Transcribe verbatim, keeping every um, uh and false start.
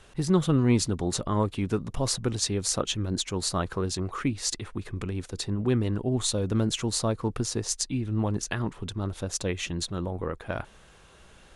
It is not unreasonable to argue that the possibility of such a menstrual cycle is increased if we can believe that in women also the menstrual cycle persists even when its outward manifestations no longer occur.